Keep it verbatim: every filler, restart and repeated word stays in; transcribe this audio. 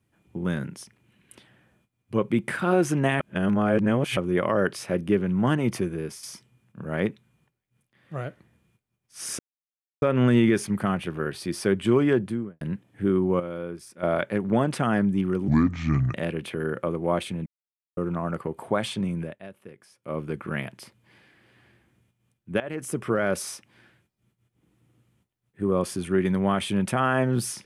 lens. But because the M I of the Arts had given money to this, right? Right. Suddenly you get some controversy. So Julia Duin, who was uh, at one time the religion editor of the Washington, wrote an article questioning the ethics of the grant. That hits the press. Who else is reading the Washington Times?